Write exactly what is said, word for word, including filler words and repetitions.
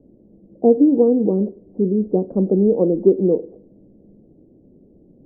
Everyone wants to leave their company on a good note.